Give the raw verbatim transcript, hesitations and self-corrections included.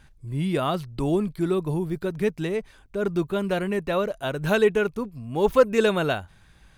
मी आज दोन किलो गहू विकत घेतले तर दुकानदाराने त्यावर अर्धा लिटर तूप मोफत दिलं मला.